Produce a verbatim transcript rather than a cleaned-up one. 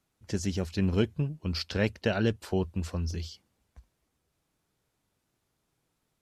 Er legte sich auf den Rücken und streckte alle Pfoten von sich.